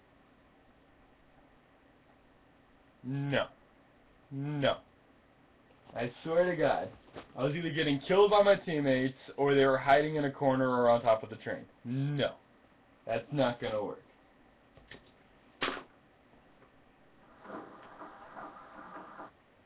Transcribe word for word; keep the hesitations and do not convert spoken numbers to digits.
No. No. I swear to God, I was either getting killed by my teammates or they were hiding in a corner or on top of the train. No. That's not going to work.